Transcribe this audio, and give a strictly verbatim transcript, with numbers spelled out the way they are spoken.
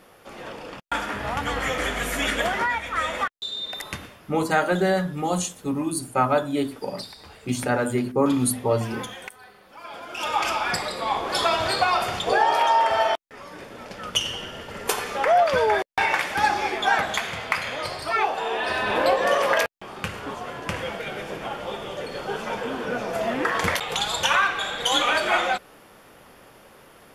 معتقده ماچ تو روز فقط یک بار، بیشتر از یک بار لوست بازیه.